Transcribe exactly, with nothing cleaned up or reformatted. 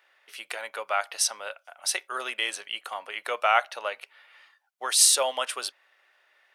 if you kind of go back to some of, I don't say early days of ecom, but you go back to like where so much was